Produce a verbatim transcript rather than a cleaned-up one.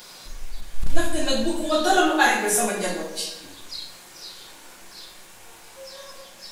ndaxte nag bëgguma dara lu arrivé sama njaboot ci